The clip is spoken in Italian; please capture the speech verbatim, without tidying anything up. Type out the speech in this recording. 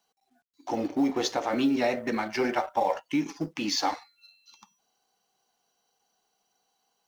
con cui questa famiglia ebbe maggiori rapporti fu Pisa.